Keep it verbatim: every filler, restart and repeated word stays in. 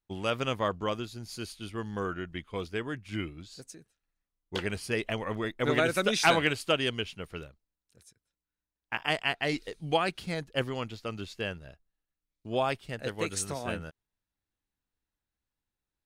eleven of our brothers and sisters were murdered because they were Jews. That's it. We're going to say, and we're, we're, and we're going to study a Mishnah for them. That's it. I, I, I, why can't everyone just understand that? Why can't it everyone just understand time. that?